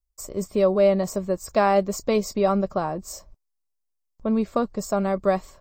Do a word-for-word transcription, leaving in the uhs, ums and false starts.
is the awareness of the sky, the space beyond the clouds. When we focus on our breath,